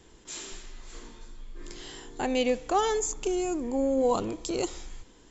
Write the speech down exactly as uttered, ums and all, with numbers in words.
американские гонки